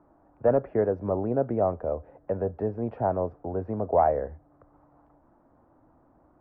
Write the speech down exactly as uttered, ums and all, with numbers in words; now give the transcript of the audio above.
then appeared as Melina Bianco in the Disney Channel's Lizzie McGuire.